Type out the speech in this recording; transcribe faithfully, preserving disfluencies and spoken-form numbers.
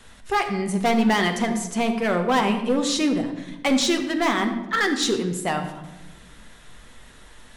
Threatens if any man attempts to take her away, he'll shoot her, and shoot the man, and shoot himself.